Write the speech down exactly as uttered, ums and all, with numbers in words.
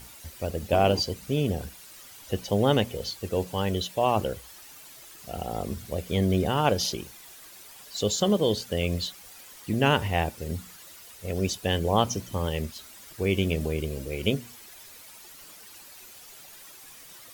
by the goddess Athena to Telemachus to go find his father, um, like in the Odyssey. So some of those things do not happen, and we spend lots of time waiting and waiting and waiting.